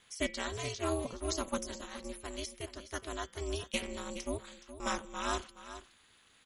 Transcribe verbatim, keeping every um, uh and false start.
Sedrana ireo roa voajanahary ny efa nisy teto ny tato anatin'ny herinandro maromaro.